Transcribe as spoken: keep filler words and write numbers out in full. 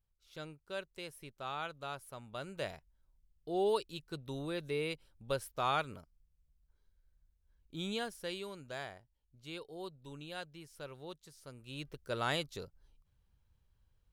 शंकर ते सितार दा संबंध ऐ, ओह् इक दुए दे बस्तार न। इ'यां सेही होंदा ऐ जे ओह् दुनिया दी सर्वोच्च संगीत कलाएं च